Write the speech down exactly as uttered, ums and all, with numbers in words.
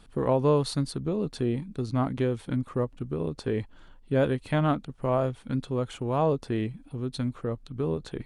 For although sensibility does not give incorruptibility, yet it cannot deprive intellectuality of its incorruptibility.